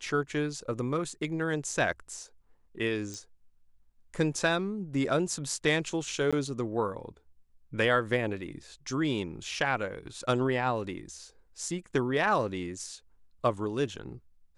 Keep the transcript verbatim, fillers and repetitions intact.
churches of the most ignorant sects is, contemn the unsubstantial shows of the world. They are vanities, dreams, shadows, unrealities. Seek the realities of religion.